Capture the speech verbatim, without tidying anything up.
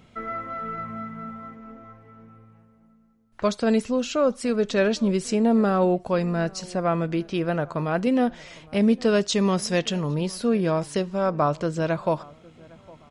Poštovani slušaoci, u večerašnjim visinama u kojima će sa vama biti Ivana Komadina, emitovat ćemo svečanu misu Josefa Baltazara Hoha.